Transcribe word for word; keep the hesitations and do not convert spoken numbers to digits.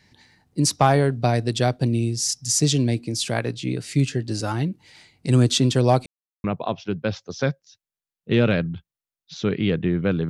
inspired by the Japanese decision-making strategy of future design, in which interlocking på absolut bästa sätt. Är jag rädd så är det ju väldigt